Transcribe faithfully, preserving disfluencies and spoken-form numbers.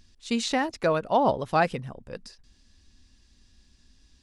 She shan't go at all if I can help it.